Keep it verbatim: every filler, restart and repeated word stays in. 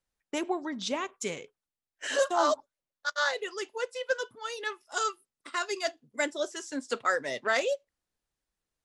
They were rejected. So, oh God, like what's even the point of, of having a rental assistance department, right?